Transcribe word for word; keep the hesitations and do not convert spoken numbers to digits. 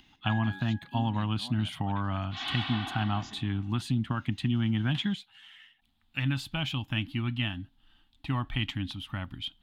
I want to thank all of our listeners for uh, taking the time out to listening to our continuing adventures. And a special thank you again to our Patreon subscribers.